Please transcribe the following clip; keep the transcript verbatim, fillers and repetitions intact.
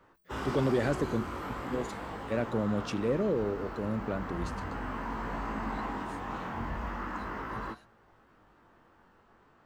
¿Tú cuando viajaste con ellos, era como mochilero o, o con un plan turístico?